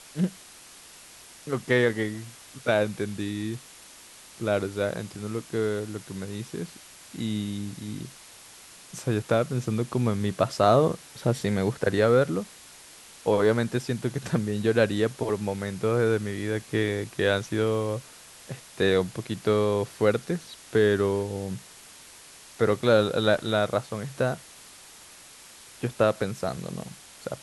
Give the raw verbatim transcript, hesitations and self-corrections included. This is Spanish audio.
Ok, ok. O sea, entendí. Claro, o sea, entiendo lo que, lo que me dices. Y, y, o sea, yo estaba pensando como en mi pasado. O sea, sí me gustaría verlo. Obviamente siento que también lloraría por momentos de, de mi vida que, que han sido este, un poquito fuertes. Pero, pero claro, la, la razón está. Yo estaba pensando, ¿no? O sea,